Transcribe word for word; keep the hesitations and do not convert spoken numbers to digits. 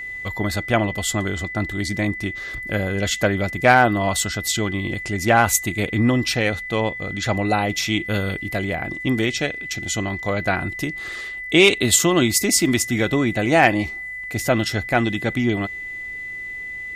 come sappiamo lo possono avere soltanto i residenti eh, della città di Vaticano, associazioni ecclesiastiche e non certo eh, diciamo laici eh, italiani. Invece ce ne sono ancora tanti e, e sono gli stessi investigatori italiani che stanno cercando di capire una